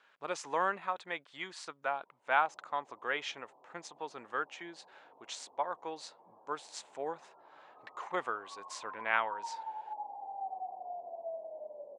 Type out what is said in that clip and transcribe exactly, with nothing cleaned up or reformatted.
Let us learn how to make use of that vast conflagration of principles and virtues which sparkles, bursts forth, and quivers at certain hours.